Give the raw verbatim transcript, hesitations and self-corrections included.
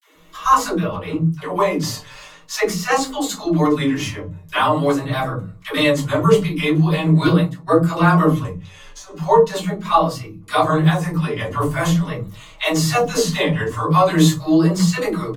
Possibility awaits. Successful school board leadership, now more than ever, demands members be able and willing to work collaboratively, support district policy, govern ethically and professionally, and set the standard for other school and civic groups.